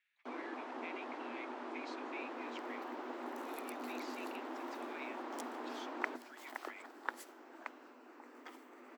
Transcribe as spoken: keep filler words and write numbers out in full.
fired of any kind vis-a-vis Israel? Will you be seeking to tie in to support for Ukraine?